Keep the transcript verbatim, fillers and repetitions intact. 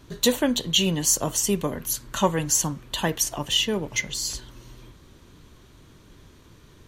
A different genus of seabirds, covering some types of shearwaters.